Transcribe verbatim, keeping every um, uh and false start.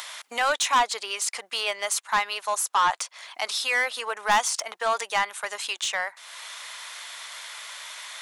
No tragedies could be in this primeval spot, and here he would rest and build again for the future.